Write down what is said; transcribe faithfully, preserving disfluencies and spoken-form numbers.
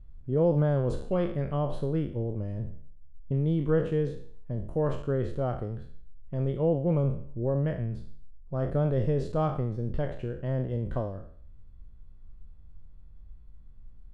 The old man was quite an obsolete old man, in knee breeches and coarse grey stockings, and the old woman wore mittens, like unto his stockings in texture and in colour.